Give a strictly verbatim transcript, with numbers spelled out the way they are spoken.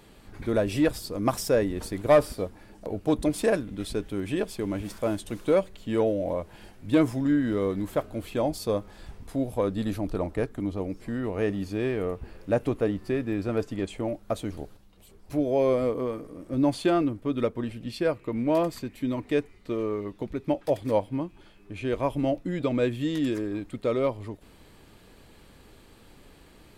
de la G I R S Marseille. Et c'est grâce au potentiel de cette G I R S et aux magistrats instructeurs qui ont bien voulu nous faire confiance pour diligenter l'enquête que nous avons pu réaliser la totalité des investigations à ce jour. Pour un ancien un peu de la police judiciaire comme moi, c'est une enquête complètement hors norme. J'ai rarement eu dans ma vie, et tout à l'heure, je